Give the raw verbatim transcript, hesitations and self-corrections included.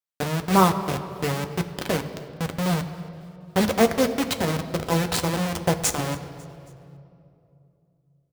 and Martha filled with cake and milk, and Edward returned with old Solomon's bedside.